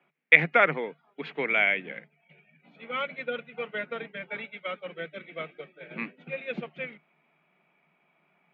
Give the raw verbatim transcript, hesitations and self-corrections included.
बेहतर हो उसको लाया जाए। सीवान की धरती पर बेहतरी बेहतरी की बात और बेहतर की बात करते हैं, इसके लिए सबसे